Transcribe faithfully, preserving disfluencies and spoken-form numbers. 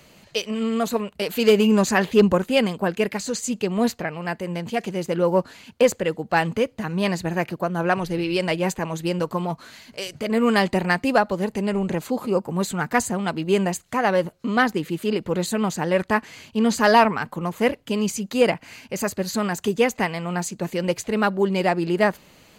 eh, no son eh, fidedignos al cien por ciento. En cualquier caso, sí que muestran una tendencia que desde luego es preocupante. También es verdad que cuando hablamos de vivienda ya estamos viendo cómo eh, tener una alternativa, poder tener un refugio como es una casa, una vivienda, es cada vez más difícil, y por eso nos alerta y nos alarma conocer que ni siquiera esas personas que ya están en una situación de extrema vulnerabilidad